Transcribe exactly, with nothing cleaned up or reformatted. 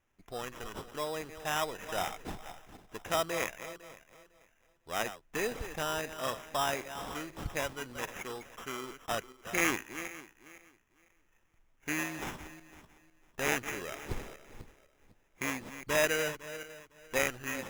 points and was throwing power shots to come in. Right? This kind of fight suits Kevin Mitchell to a T. He's dangerous. He's better than he's